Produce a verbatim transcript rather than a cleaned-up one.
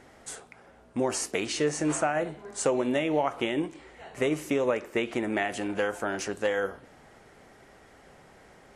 more spacious inside. So when they walk in, they feel like they can imagine their furniture, their